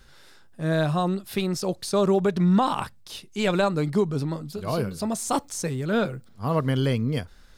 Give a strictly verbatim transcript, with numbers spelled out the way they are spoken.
Eh, han finns också, Robert Mack är väl ändå en gubbe som, ja, som, ja, ja. som har satt sig, eller hur? Han har varit med länge.